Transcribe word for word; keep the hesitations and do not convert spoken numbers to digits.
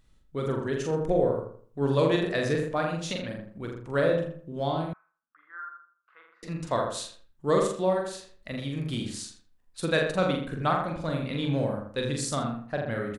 whether rich or poor, were loaded as if by enchantment with bread, wine, beer, cakes and tarts, roast larks, and even geese, so that Tubby could not complain any more that his son had married